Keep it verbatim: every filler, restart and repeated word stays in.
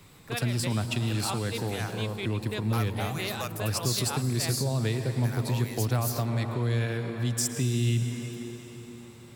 Procenti jsou nadšení, že jsou jako piloti Formule jedna, ale z toho, co jste mi vysvětloval vy, tak mám pocit, že pořád tam jako je víc ty